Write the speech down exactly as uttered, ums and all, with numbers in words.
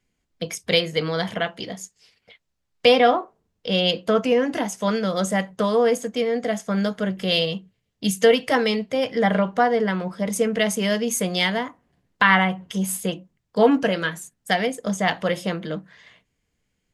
express de modas rápidas. Pero eh, todo tiene un trasfondo, o sea, todo esto tiene un trasfondo porque históricamente la ropa de la mujer siempre ha sido diseñada para que se compre más, ¿sabes? O sea, por ejemplo,